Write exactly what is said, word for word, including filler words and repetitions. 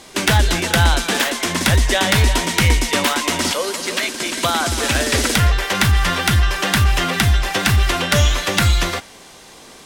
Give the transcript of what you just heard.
काली रात है, ढल जाएगी ये जवानी, सोचने की बात है।